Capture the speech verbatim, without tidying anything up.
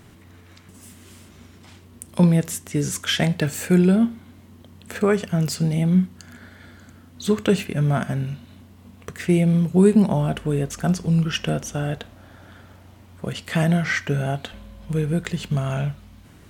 Um jetzt dieses Geschenk der Fülle für euch anzunehmen, sucht euch wie immer einen bequemen, ruhigen Ort, wo ihr jetzt ganz ungestört seid, wo euch keiner stört, wo ihr wirklich mal